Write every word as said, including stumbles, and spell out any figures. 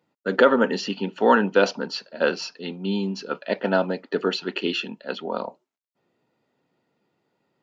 The government is seeking foreign investments as a means of economic diversification as well.